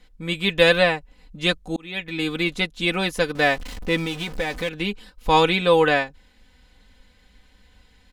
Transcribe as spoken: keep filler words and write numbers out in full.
मिगी डर ऐ जे courier delivery च चिर होई सकदा ऐ ते मिगी पैकट दी फौरी लोड़ ऐ।